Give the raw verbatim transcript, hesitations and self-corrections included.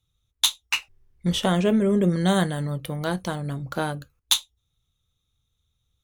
mushanju emirundi munaana notunga ataano na mukaaga.